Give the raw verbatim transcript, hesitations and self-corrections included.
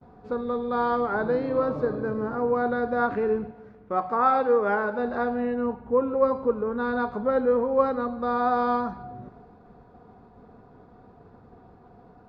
صلى الله عليه وسلم أول داخل، فقالوا هذا الأمين كل وكلنا نقبله ونرضاه.